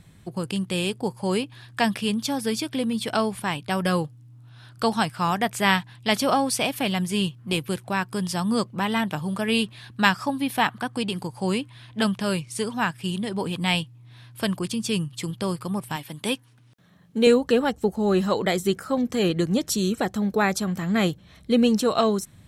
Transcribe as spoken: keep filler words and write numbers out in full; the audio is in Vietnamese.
Phục hồi kinh tế của khối càng khiến cho giới chức Liên minh châu Âu phải đau đầu. Câu hỏi khó đặt ra là châu Âu sẽ phải làm gì để vượt qua cơn gió ngược Ba Lan và Hungary mà không vi phạm các quy định của khối, đồng thời giữ hòa khí nội bộ hiện nay. Phần cuối chương trình, chúng tôi có một vài phân tích. Nếu kế hoạch phục hồi hậu đại dịch không thể được nhất trí và thông qua trong tháng này, Liên minh châu Âu